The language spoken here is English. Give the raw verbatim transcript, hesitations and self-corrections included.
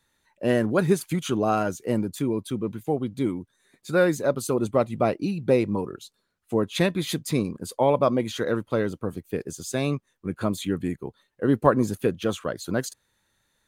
and what his future lies in the two oh two. But before we do, today's episode is brought to you by eBay Motors. For a championship team, it's all about making sure every player is a perfect fit. It's the same when it comes to your vehicle. Every part needs to fit just right. So next